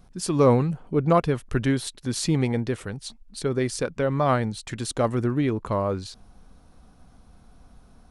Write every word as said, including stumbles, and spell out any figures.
This alone would not have produced the seeming indifference, so they set their minds to discover the real cause.